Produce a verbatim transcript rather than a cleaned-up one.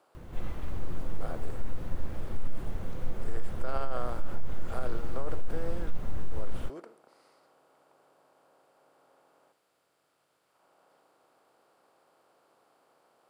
Vale. Está al norte o al sur.